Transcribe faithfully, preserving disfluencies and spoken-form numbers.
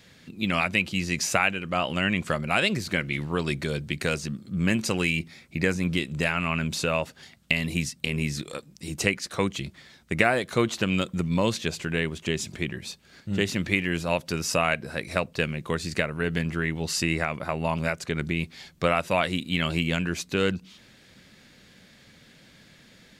You know, I think he's excited about learning from it. I think it's going to be really good because mentally he doesn't get down on himself, and he's and he's uh, he takes coaching. The guy that coached him the, the most yesterday was Jason Peters. Mm-hmm. Jason Peters off to the side like, helped him. Of course, he's got a rib injury. We'll see how how long that's going to be. But I thought he, you know, he understood.